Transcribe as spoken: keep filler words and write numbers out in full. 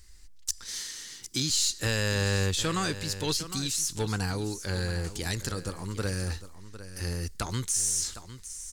ist äh, schon noch äh, etwas Positives, etwas wo man auch äh, die ein oder andere äh, Tanz